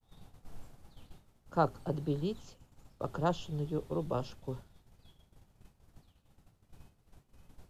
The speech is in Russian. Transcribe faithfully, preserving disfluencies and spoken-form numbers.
Как отбелить покрашенную рубашку?